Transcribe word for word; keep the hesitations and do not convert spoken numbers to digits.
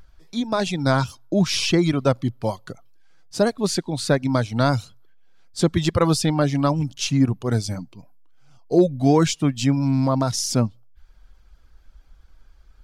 imaginar o cheiro da pipoca. Será que você consegue imaginar? Se eu pedir para você imaginar um tiro, por exemplo, ou o gosto de uma maçã.